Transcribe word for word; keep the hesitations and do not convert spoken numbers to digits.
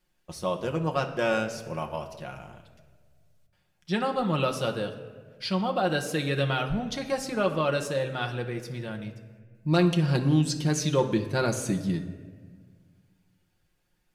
با صادق مقدس ملاقات کرد. جناب ملا صادق، شما بعد از سید مرحوم چه کسی را وارث علم اهل بیت می دانید؟ من که هنوز کسی را بهتر از سید